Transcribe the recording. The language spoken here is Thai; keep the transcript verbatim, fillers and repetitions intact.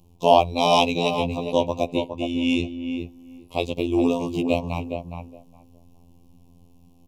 ก่อนหน้านี้ก็ยังทำตัวปกติดีใครจะไปรู้แล้วก็คิดแบบนั้น